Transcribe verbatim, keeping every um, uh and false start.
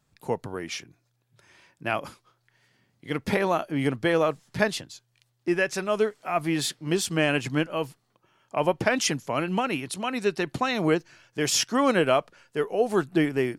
corporation. Now, you're going to bail out, you're going to bail out pensions. That's another obvious mismanagement of of a pension fund and money. It's money that they're playing with. They're screwing it up. They're over. They, they